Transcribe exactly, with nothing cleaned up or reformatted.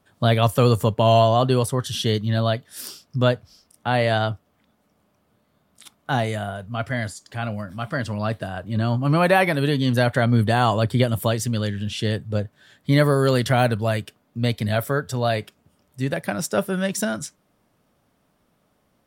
Like, I'll throw the football. I'll do all sorts of shit, you know, like, but I, uh, I, uh, my parents kind of weren't, my parents weren't like that, you know? I mean, my dad got into video games after I moved out. Like, he got into flight simulators and shit, but he never really tried to, like, make an effort to, like, do that kind of stuff, if it makes sense.